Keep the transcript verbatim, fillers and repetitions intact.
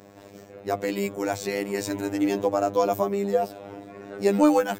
Ya películas, series, entretenimiento para todas las familias. Y en muy buenas